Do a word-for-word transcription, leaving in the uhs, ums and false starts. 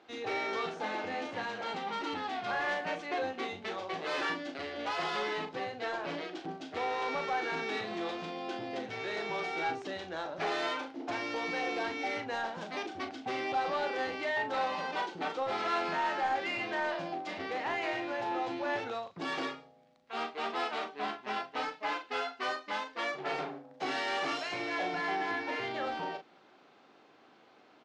Iremos a rezar, ha nacido el niño, de pena, como panameños, tendremos la cena, a comer gallina y pavo relleno, con toda la harina que hay en nuestro pueblo.